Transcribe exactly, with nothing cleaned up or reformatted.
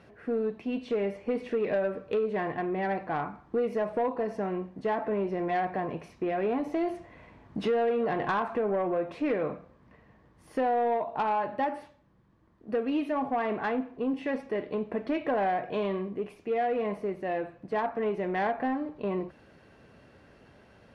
who teaches history of Asian America with a focus on Japanese American experiences during and after World War Two. So uh, that's the reason why I'm interested in particular in the experiences of Japanese American in